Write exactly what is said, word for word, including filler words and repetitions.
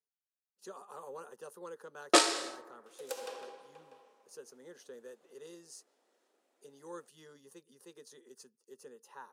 So I, I, want, I definitely want to come back to that conversation, but you said something interesting, that it is, in your view, you think you think it's it's a, it's an attack.